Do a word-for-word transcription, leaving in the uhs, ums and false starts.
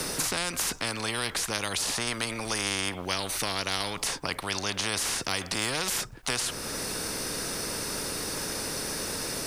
sense and lyrics that are seemingly well thought out, like religious ideas. This